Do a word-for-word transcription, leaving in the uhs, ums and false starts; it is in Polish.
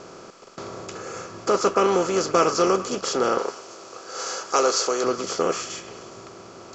To, co Pan mówi, jest bardzo logiczne, ale w swojej logiczności